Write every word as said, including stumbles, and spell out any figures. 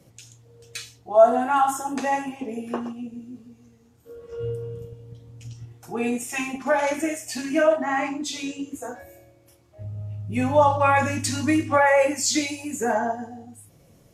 What an awesome day it is. We sing praises to your name, Jesus. You are worthy to be praised, Jesus.